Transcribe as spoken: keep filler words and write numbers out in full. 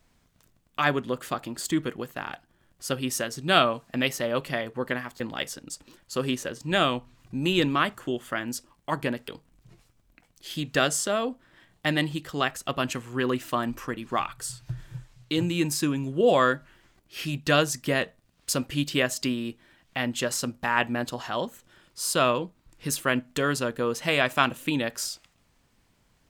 I would look fucking stupid with that. So he says no, and they say, okay, we're going to have to license. So he says no, me and my cool friends are going to go. He does so, and then he collects a bunch of really fun, pretty rocks. In the ensuing war, he does get some P T S D and just some bad mental health. So his friend Durza goes, hey, I found a phoenix.